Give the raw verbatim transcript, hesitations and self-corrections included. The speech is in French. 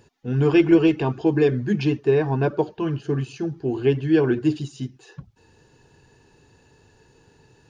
On ne réglerait qu'un problème budgétaire en apportant une solution pour réduire le déficit.